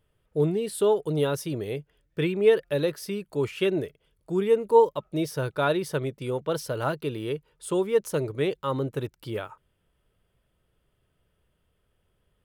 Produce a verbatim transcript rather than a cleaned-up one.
उन्नीस सौ उन्यासी में, प्रीमियर अलेक्सी कोश्यिन ने कुरियन को अपनी सहकारी समितियों पर सलाह के लिए सोवियत संघ में आमंत्रित किया।